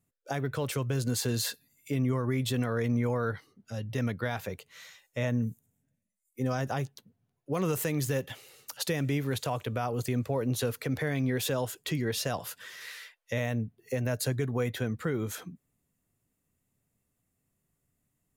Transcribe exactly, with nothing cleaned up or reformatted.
agricultural businesses in your region or in your uh, demographic. And, you know, I, I one of the things that Stan Beaver has talked about was the importance of comparing yourself to yourself. And and that's a good way to improve.